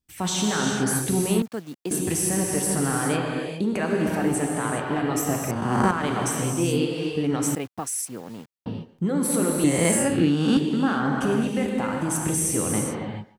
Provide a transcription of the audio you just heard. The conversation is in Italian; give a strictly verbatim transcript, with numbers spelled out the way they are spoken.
affascinante strumento di espressione personale in grado di far risaltare la nostra creatività, le nostre idee, le nostre passioni. Non solo business qui, ma anche libertà di espressione.